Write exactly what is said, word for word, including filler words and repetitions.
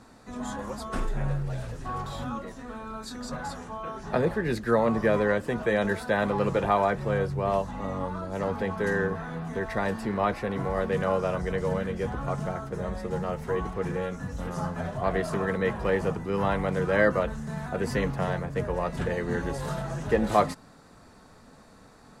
So what's been kind of like the key to success here? I think we're just growing together. I think they understand a little bit how I play as well. Um, I don't think they're they're trying too much anymore. They know that I'm going to go in and get the puck back for them, so they're not afraid to put it in. Um, obviously, we're going to make plays at the blue line when they're there, but at the same time, I think a lot today we were just getting pucks